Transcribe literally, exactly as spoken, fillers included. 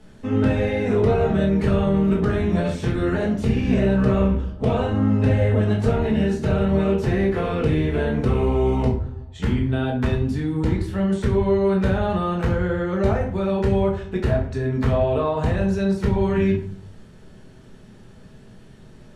May the weathermen come to bring us sugar and tea and rum. One day when the tonguing is done, we'll take our leave and go. She'd not been two weeks from shore when down on her a right whale bore. The captain called all hands and swore he'd